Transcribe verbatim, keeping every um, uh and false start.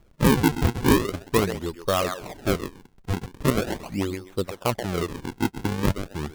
According to your proud you for the company